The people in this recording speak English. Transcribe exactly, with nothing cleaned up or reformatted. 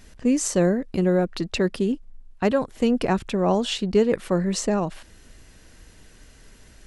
"Please, sir," interrupted Turkey, "I don't think, after all, she did it for herself."